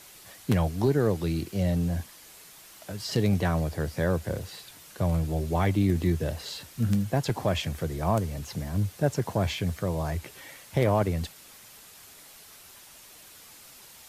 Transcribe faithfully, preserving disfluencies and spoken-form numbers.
you know, literally in uh, sitting down with her therapist going, well, why do you do this? Mm-hmm. That's a question for the audience, man. That's a question for like, hey, audience,